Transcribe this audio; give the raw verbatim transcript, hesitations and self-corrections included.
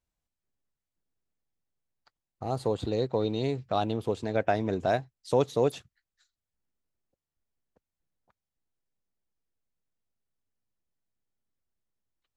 हाँ सोच ले, कोई नहीं, कहानी में सोचने का टाइम मिलता है, सोच सोच।